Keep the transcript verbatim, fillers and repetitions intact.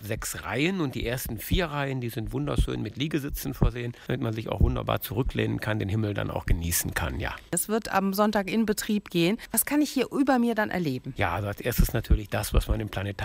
sechs Reihen und die ersten vier Reihen, die sind wunderschön mit Liegesitzen versehen, damit man sich auch wunderbar zurücklehnen kann, den Himmel dann auch genießen kann, ja. Es wird am Sonntag in Betrieb gehen. Was kann ich hier über mir dann erleben? Ja, also als erstes natürlich das, was man im Planetarium